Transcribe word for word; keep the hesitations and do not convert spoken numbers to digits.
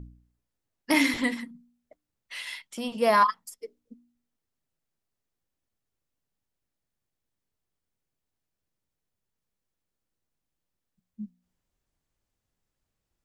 ठीक है यार।